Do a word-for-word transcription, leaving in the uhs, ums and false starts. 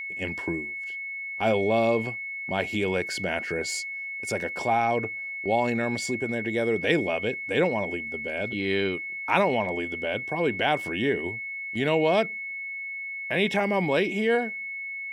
improved. I love my Helix mattress. It's like a cloud. Wally and Irma sleep in there together. They love it. They don't want to leave the bed. Cute. I don't want to leave the bed. Probably bad for you. You know what? Anytime I'm late here,